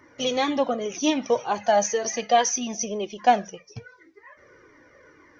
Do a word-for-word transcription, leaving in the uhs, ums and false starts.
declinando con el tiempo hasta hacerse casi insignificante.